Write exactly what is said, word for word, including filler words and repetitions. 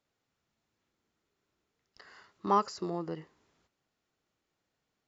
макс модарь